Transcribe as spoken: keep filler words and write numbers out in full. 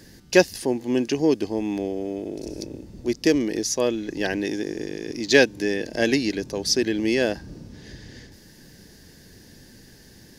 كثفهم من جهودهم ويتم إيصال يعني إيجاد آلية لتوصيل المياه